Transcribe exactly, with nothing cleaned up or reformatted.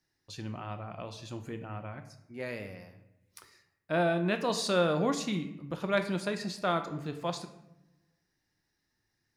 Als je hem aanraakt, als je zo'n vin aanraakt. Ja, ja, ja. Uh, net als uh, Horsey gebruikt hij nog steeds zijn staart om zich vast te